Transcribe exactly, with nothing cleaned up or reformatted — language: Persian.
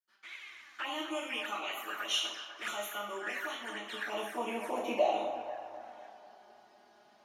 قلم رو روی کاغذ گذاشتم. میخواستم به او بفهمونم که کار فوری و فوتی دارم.